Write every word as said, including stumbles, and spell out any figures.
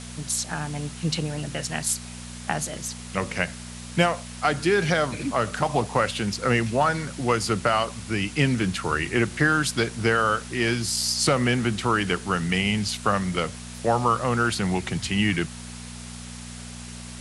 um, and continuing the business as is. Okay. Now, I did have a couple of questions. I mean, one was about the inventory. It appears that there is some inventory that remains from the former owners and will continue to